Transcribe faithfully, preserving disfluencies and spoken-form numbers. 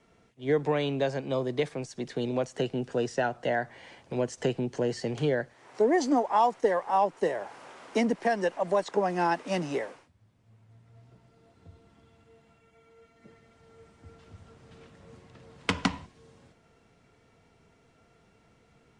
Your brain doesn't know the difference between what's taking place out there and what's taking place in here. There is no out there out there, independent of what's going on in here.